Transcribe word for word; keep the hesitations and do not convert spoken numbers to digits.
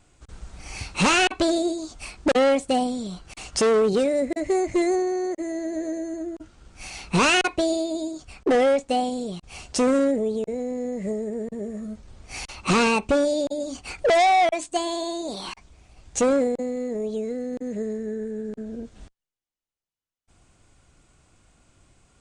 Happy birthday to you. Happy birthday to you. Happy birthday to you.